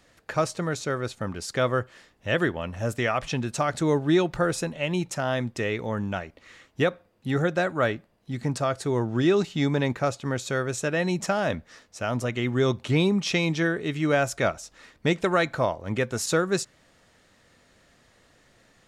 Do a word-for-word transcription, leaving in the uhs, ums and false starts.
Customer service from Discover. Everyone has the option to talk to a real person anytime, day or night. Yep, you heard that right. You can talk to a real human in customer service at any time. Sounds like a real game changer if you ask us. Make the right call and get the service